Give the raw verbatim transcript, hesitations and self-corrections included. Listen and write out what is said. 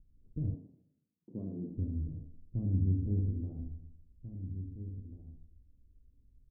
Stop, cried old Granddad, finding his horse at last, finding his horse at last.